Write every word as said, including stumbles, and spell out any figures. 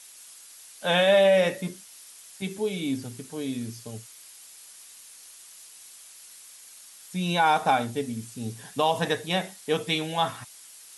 É, ti- tipo isso, tipo isso. Sim, ah, tá, entendi, sim. Nossa, ainda tinha. Eu tenho uma